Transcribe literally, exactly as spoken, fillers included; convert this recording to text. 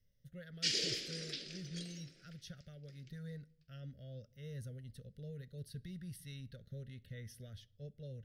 Greater Manchester, with me, have a chat about what you're doing. I'm all ears. I want you to upload it. Go to bbc dot co dot uk slash upload.